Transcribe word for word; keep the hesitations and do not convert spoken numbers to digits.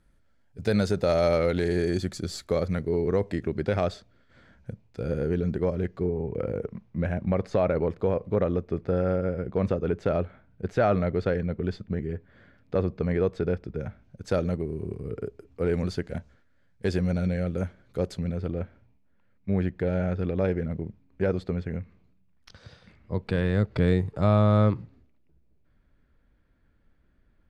et enne seda oli siukses kohas nagu Rockiklubi tehas, et Viljandi kohaliku mehe Mart Saare poolt korraldatud konsad olid seal, et seal nagu sai nagu lihtsalt mingi tasuta mingid otsi tehtud ja et seal nagu oli mul siuke esimene nii-öelda katsumine selle muusika ja selle laivi nagu jäädustamisega. Okei, okei.